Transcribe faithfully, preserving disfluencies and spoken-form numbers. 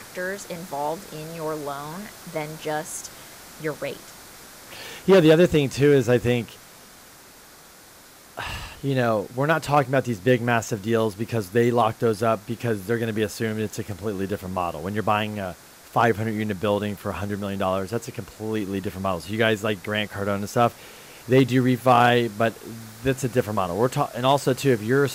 factors involved in your loan than just your rate. Yeah, the other thing too is I think, you know, we're not talking about these big, massive deals because they lock those up because they're going to be assumed it's a completely different model. When you're buying a five hundred unit building for one hundred million dollars, that's a completely different model. So you guys like Grant Cardone and stuff, they do refi, but that's a different model. We're talking, and also too, if you're